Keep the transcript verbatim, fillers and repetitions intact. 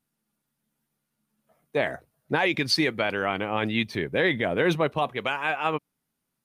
There. Now you can see it better on, on YouTube. There you go. There's my pumpkin. But I, I'm